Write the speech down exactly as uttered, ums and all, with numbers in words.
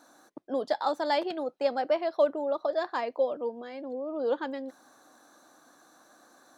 หนูจะเอาสไลด์ที่หนูเตรียมไว้ไปให้เขาดู แล้วเขาจะหายโกรธหนูไหม? หนู หนูจะทำยัง